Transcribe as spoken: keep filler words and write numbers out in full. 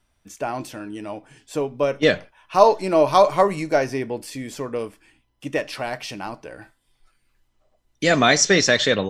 its downturn, you know. So, but yeah, how you know how how are you guys able to sort of get that traction out there? Yeah, MySpace actually had a